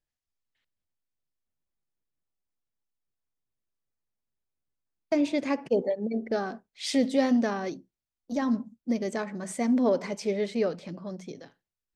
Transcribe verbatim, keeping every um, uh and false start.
但是他给的那个试卷的样，那个叫什么 sample，它其实是有填空题的。